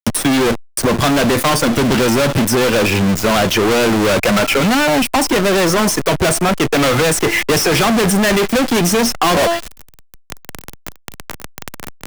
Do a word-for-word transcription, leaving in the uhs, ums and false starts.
tu, tu vas prendre la défense un peu Breza puis dire, disons à Joel ou à Camacho, non, je pense qu'il avait raison, c'est ton placement qui était mauvais. Est-ce qu'il y a ce genre de dynamique-là qui existe entre